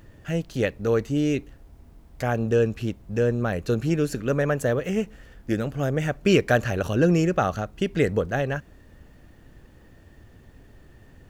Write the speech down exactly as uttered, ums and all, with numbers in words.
ให้เกียรติโดยที่การเดินผิดเดินใหม่จนพี่รู้สึกเริ่มไม่มั่นใจว่าเอ๊ะหรือน้องพลอยไม่แฮปปี้กับการถ่ายละครเรื่องนี้หรือเปล่าครับพี่เปลี่ยนบทได้นะ